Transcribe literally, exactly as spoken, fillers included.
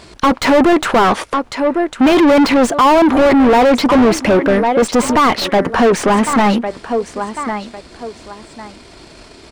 October twelfth. October twelfth. Midwinter's all-important letter to the newspaper was dispatched by the post last night.